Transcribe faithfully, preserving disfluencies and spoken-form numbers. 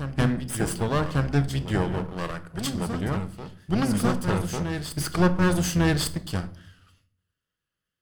hem sesli olarak hem de videolu olarak açılabiliyor. Bunun güzel tarafı, biz Clubhouse'da şuna eriştik ya.